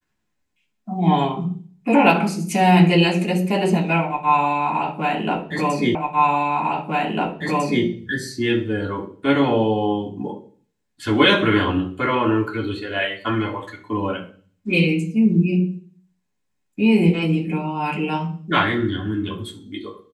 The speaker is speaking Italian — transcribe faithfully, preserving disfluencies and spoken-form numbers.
Oh, però la posizione delle altre stelle sembrava quella Eh proprio, sì, sembrava quella eh proprio. sì, eh sì, è vero, però boh, se vuoi la proviamo, però non credo sia lei, cambia qualche colore. Sì, sì, io direi di provarla. Dai, andiamo, andiamo subito.